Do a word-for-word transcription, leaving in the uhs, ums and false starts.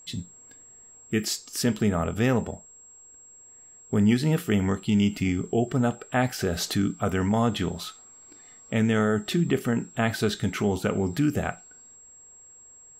It's simply not available. When using a framework, you need to open up access to other modules. And there are two different access controls that will do that.